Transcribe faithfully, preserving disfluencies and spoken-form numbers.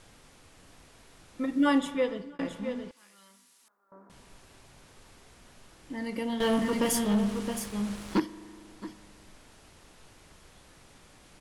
Mit neuen Schwierigkeiten. Eine generelle Verbesserung. Verbesserung.